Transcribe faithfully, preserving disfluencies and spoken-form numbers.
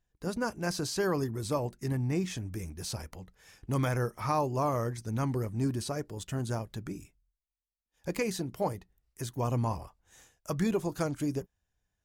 does not necessarily result in a nation being discipled, no matter how large the number of new disciples turns out to be. A case in point is Guatemala, a beautiful country that